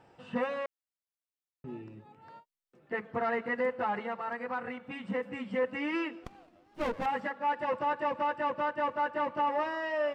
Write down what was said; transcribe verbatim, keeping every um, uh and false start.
taper वाले कहते ताड़ियां मारेंगे पर रिपी छेती छेती चौथा छक्का चौथा चौथा चौथा चौथा चौथा वो